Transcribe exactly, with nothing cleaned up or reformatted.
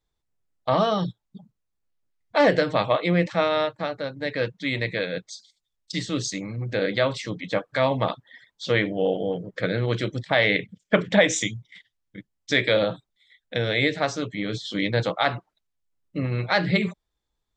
啊，艾尔登法环，因为它它的那个对那个技术型的要求比较高嘛，所以我我可能我就不太不太行这个，呃，因为它是比如属于那种暗嗯暗黑